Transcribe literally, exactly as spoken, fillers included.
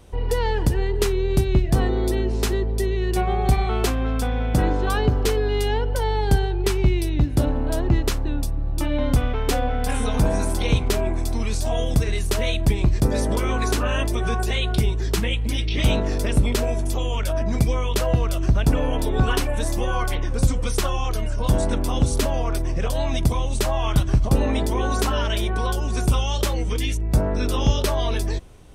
Make me king as we move toward a new world order. A normal life is boring, but superstardom close to postmortem. It only grows harder, homie grows louder. He blows, it's all over. These is all on him.